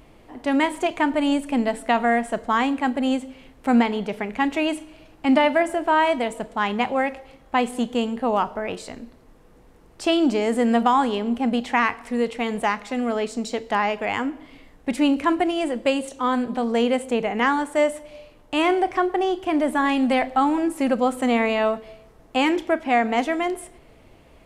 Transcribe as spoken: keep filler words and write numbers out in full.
Domestic companies can discover supplying companies from many different countries and diversify their supply network by seeking cooperation. Changes in the volume can be tracked through the transaction relationship diagram between companies based on the latest data analysis, and the company can design their own suitable scenario and prepare measurements